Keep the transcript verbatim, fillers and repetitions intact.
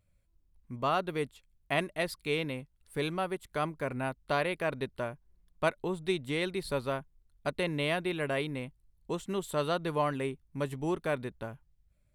ਬਾਅਦ ਵਿੱਚ N S K ਨੇ ਫਿਲਮਾਂ ਵਿੱਚ ਕੰਮ ਕਰਨਾ ਤਾਰੇ ਕਰ ਦਿੱਤਾ, ਪਰ ਉਸ ਦੀ ਜੇਲ੍ਹ ਦੀ ਸਜ਼ਾ ਅਤੇ ਨਿਆਂ ਦੀ ਲੜਾਈ ਨੇ ਉਸ ਨੂੰ ਸਜ਼ਾ ਦਿਵਾਉਣ ਲਈ ਮਜਬੂਰ ਕਰ ਦਿੱਤਾ।